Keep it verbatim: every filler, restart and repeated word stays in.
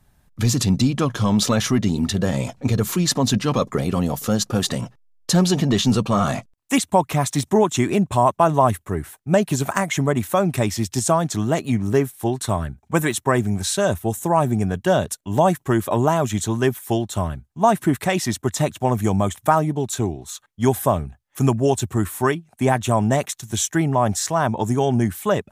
Visit Indeed.com slash redeem today and get a free sponsored job upgrade on your first posting. Terms and conditions apply. This podcast is brought to you in part by LifeProof, makers of action-ready phone cases designed to let you live full-time. Whether it's braving the surf or thriving in the dirt, LifeProof allows you to live full-time. LifeProof cases protect one of your most valuable tools, your phone. From the waterproof Free, the Agile Next, the Streamlined Slam, or the all-new Flip,